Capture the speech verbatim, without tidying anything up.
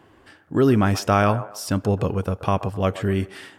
Really my style, simple but with a pop of luxury.